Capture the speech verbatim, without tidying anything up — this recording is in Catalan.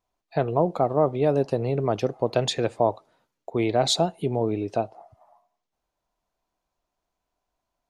El nou carro havia de tenir major potència de foc, cuirassa i mobilitat.